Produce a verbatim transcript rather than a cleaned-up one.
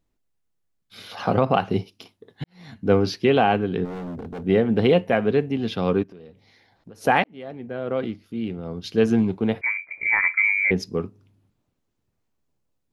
حرام عليك. ده مشكلة عادل إمام، ده, ده بيعمل، ده هي التعبيرات دي اللي شهرته يعني. بس عادي يعني، ده رأيك فيه، ما مش لازم نكون احنا ناس برضه.